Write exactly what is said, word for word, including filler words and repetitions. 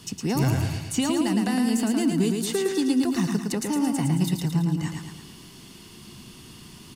고요. 네. 지역 난방에서는 외출 기능도 가급적 사용하지 않는 게 좋다고 합니다.